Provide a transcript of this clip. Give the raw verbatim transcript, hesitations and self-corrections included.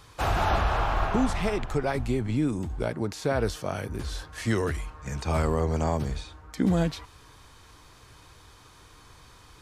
Whose head could I give you that would satisfy this fury? The entire Roman armies. Too much.